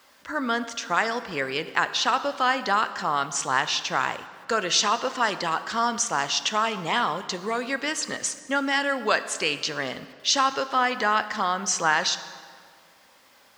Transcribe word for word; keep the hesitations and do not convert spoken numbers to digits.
per month trial period at shopify.com slash try. Go to shopify.com slash try now to grow your business, no matter what stage you're in. Shopify.com slash